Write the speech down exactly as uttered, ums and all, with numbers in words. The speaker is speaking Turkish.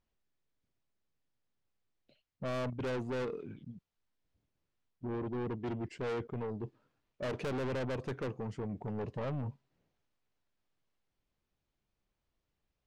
Ha, biraz da doğru doğru bir buçuğa yakın oldu. Erker'le beraber tekrar konuşalım bu konuları, tamam mı?